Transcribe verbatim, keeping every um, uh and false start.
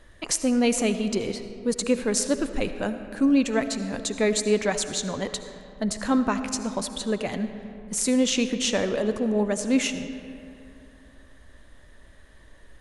Next thing they say he did was to give her a slip of paper, coolly directing her to go to the address written on it, and to come back to the hospital again as soon as she could show a little more resolution.